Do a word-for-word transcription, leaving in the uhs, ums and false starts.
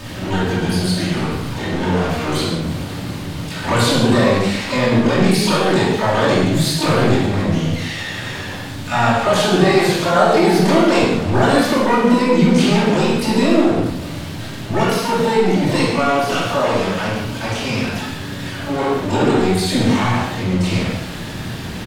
with the business people and the right person. Question of the day. And Wendy started it already. You started it, Wendy. Uh, question of the day is, what is one thing? What is the one thing you can't wait to do? What's the thing that you think, well, it's not for you, I, I can't. Or literally it's too hot and you can't.